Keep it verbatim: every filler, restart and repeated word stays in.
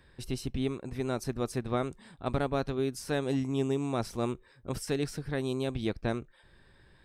эс си пи двенадцать двадцать два обрабатывается льняным маслом в целях сохранения объекта.